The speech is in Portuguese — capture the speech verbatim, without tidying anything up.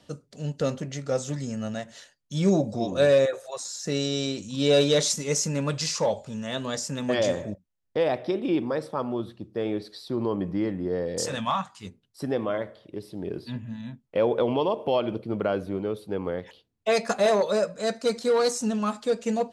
um tanto de gasolina, né? E Hugo, Sim. é, você. E aí é, ci- é cinema de shopping, né? Não é cinema de rua. É. É, aquele mais famoso que tem, eu esqueci o nome dele, é Cinemark? Cinemark, esse mesmo. Uhum. É, o- é um monopólio aqui no Brasil, né, o Cinemark. É, ca- é, é, é porque aqui ou é Cinemark ou é